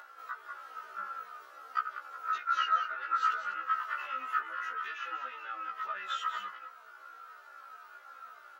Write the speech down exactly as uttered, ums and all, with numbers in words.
Dick sharpening stone came from a traditionally known place